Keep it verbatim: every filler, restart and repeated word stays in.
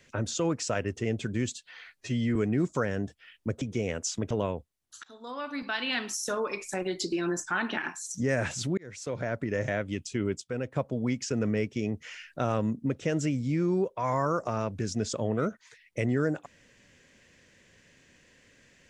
I'm so excited to introduce to you a new friend, Micki Gantz. Micki, hello. Hello, everybody. I'm so excited to be on this podcast. Yes, we are so happy to have you too. It's been a couple weeks in the making. Um, Mackenzie, you are a business owner and you're an